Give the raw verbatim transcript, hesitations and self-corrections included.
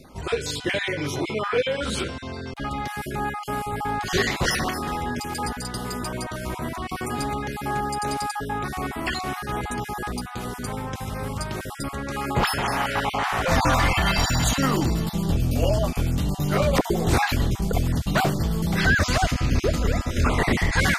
This game's winner is... Two, one, go!